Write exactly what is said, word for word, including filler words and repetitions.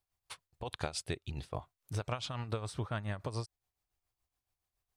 Podcasty Info. Zapraszam do słuchania pozostałych